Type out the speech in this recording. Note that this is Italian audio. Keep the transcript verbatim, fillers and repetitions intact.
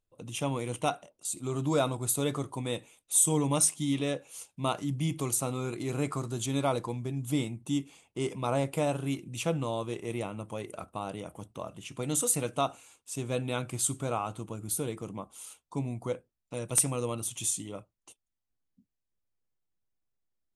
Diciamo, in realtà sì, loro due hanno questo record come solo maschile, ma i Beatles hanno il il record generale con ben venti e Mariah Carey diciannove e Rihanna poi a pari a quattordici. Poi non so se in realtà se venne anche superato poi questo record, ma comunque eh, passiamo alla domanda successiva.